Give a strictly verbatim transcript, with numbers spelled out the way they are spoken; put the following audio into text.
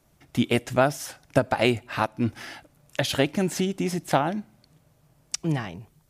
die etwas dabei hatten. Erschrecken Sie diese Zahlen? Nein.